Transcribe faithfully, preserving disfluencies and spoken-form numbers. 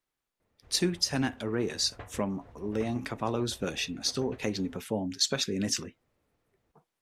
Two tenor arias from Leoncavallo's version are still occasionally performed, especially in Italy.